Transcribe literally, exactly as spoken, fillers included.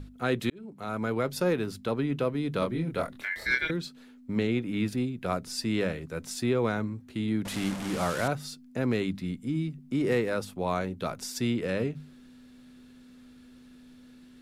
I do. Uh, my website is w w w dot computers made easy dot c a. That's C O M P U T E R S M A D E E A S Y dot C A.